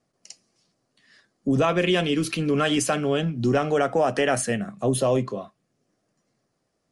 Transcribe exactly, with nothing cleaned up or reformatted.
Udaberrian iruzkindu nahi izan nuen Durangorako atera zena, gauza ohikoa.